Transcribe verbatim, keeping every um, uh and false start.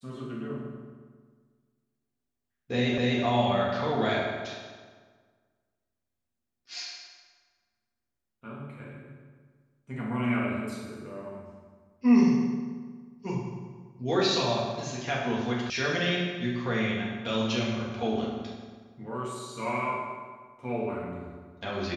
That's what they're doing. They they are correct. Okay. I think I'm running out of hints here, though. Warsaw is the capital of which? Germany, Ukraine, Belgium, or Poland? Warsaw, Poland. That was